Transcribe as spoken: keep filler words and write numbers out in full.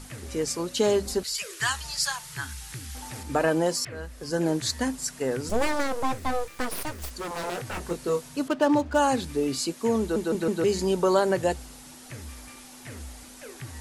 Те случаются всегда внезапно. Баронесса Зонненштадтская знала об этом по собственному опыту, и потому каждую секунду жизни была наготове.